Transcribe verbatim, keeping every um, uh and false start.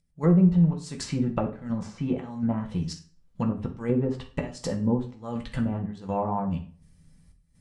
Worthington was succeeded by Colonel C L Matthews, one of the bravest, best, and most loved commanders of our army.